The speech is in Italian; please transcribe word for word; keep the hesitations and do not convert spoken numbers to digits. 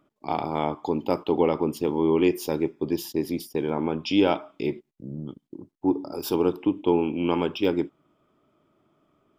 a contatto con la consapevolezza che potesse esistere la magia e mh, pu- soprattutto una magia che